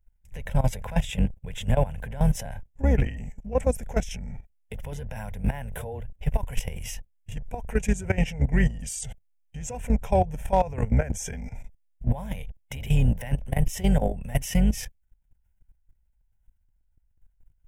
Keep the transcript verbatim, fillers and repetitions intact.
They can ask a question which no one could answer. Really? What was the question? It was about a man called Hippocrates. Hippocrates of ancient Greece. He's often called the father of medicine. Why? Did he invent medicine or medicines?